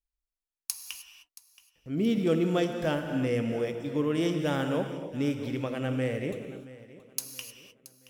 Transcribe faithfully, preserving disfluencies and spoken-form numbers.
Milioni maita nemwe iguru ria ithano ni ngiri magana meri